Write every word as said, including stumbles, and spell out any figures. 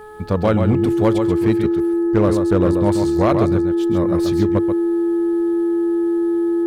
um trabalho, trabalho muito, muito forte, forte que foi feito pelas, pelas, pelas nossas guardas, né, a civil